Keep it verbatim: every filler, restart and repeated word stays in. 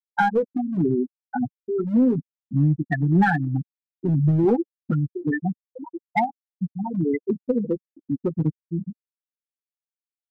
ave con lui, alla sua musica dell'anima, il blu, considera è il colore progressivo.